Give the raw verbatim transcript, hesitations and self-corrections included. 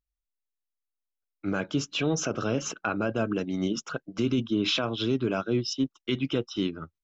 Ma question s'adresse à Madame la ministre déléguée chargée de la réussite éducative.